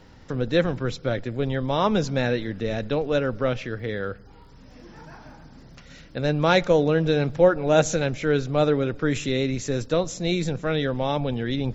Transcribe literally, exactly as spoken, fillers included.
from a different perspective. When your mom is mad at your dad, don't let her brush your hair. And then Michael learned an important lesson I'm sure his mother would appreciate. He says, don't sneeze in front of your mom when you're eating